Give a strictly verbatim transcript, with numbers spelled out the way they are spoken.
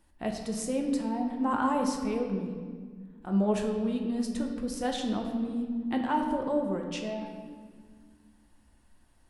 At the same time, my eyes failed me. A mortal weakness took possession of me, and I fell over a chair.